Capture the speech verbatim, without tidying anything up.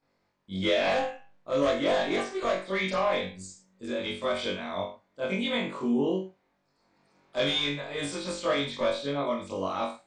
Yeah? I was like, yeah, he asked me like three times. Is it any fresher now? I think he meant cool. I mean, it's such a strange question, I wanted to laugh.